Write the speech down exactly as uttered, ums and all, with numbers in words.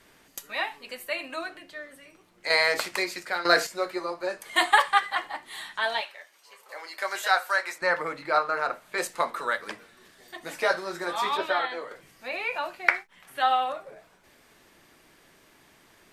Yeah, you can stay in Newark, New Jersey. And she thinks she's kind of like Snooki a little bit. I like her. She's cool. And when you come inside Frankie's neighborhood, you got to learn how to fist pump correctly. Miss Catalina's going to teach oh, us man. how to do it. Me? Okay. So...